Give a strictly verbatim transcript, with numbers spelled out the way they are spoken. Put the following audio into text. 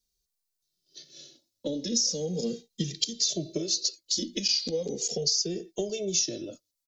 En décembre, il quitte son poste qui échoit au Français Henri Michel.